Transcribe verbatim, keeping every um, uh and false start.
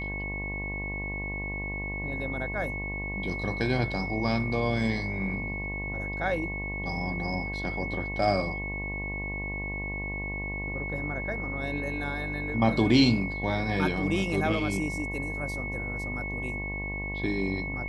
En el de Maracay. Yo creo que ellos están jugando en... Maracay. No, no, ese es otro estado. Yo creo que es en Maracay, no, no en, en, en, en el... Maturín juegan ellos. Maturín, Maturín, es la broma, sí, sí, tienes razón, tienes razón, Maturín. Sí. Maturín.